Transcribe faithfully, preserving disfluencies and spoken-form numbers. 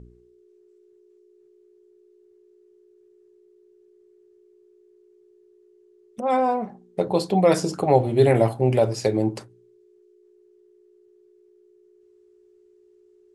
Ah, te acostumbras, es como vivir en la jungla de cemento.